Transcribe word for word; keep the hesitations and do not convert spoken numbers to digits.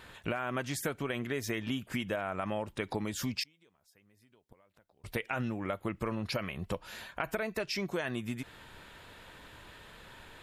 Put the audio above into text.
La magistratura inglese liquida la morte come suicidio, ma sei mesi dopo l'Alta Corte annulla quel pronunciamento. A trentacinque anni di